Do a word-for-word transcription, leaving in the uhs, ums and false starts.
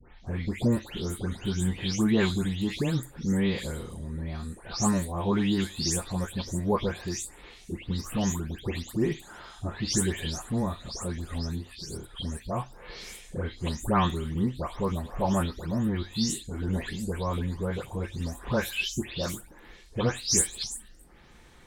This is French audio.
de contes euh, comme ceux de Michel Goya ou d'Olivier Kempf, mais euh, on est un certain nombre à relayer aussi les informations qu'on voit passer et qui nous semblent de qualité, ainsi que les chaînes info, un certain nombre de journalistes, euh, ce qu'on n'est pas, euh, qui ont plein de limites, parfois dans le format notamment, mais aussi euh, le mérite d'avoir des nouvelles relativement fraîches et fiables sur la situation.